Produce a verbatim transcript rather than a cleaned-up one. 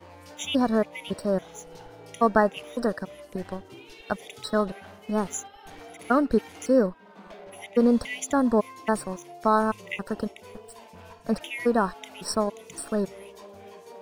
She had heard the tales told by the older couple people of children, yes, grown people too, been enticed on board vessels far off African shores and carried off to be sold as slaves.